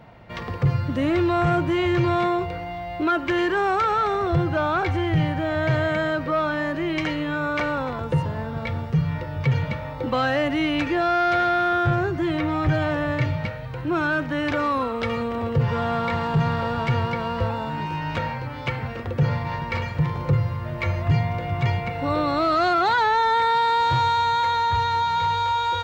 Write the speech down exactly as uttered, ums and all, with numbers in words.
धीमा धीमा मदरा गाजरे बैरिया बैरिया धीमरे मदरो